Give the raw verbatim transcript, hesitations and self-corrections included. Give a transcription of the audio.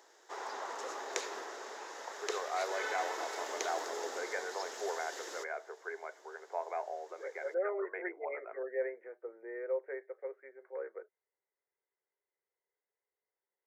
I like that one. I'll talk about that one a little bit. Again, there's only four matchups that we have, so pretty much we're going to talk about all of them again. There are only three games, so we're getting just a little taste of postseason play, but